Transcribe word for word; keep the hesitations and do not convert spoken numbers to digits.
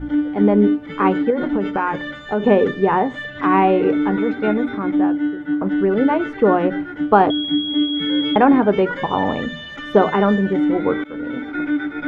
And then I hear the pushback, okay, yes, I understand this concept. This sounds really nice, Joy, but I don't have a big following, so I don't think this will work for me.